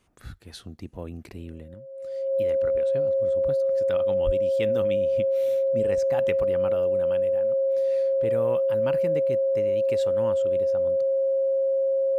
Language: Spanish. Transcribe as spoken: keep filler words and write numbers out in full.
que es un tipo increíble, ¿no? Y del propio Sebas, por supuesto, que estaba como dirigiendo mi, mi rescate, por llamarlo de alguna manera, ¿no? Pero al margen de que te dediques o no a subir esa montaña,